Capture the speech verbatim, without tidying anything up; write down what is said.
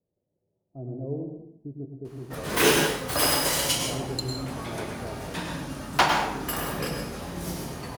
I'm an old, superstitious dog.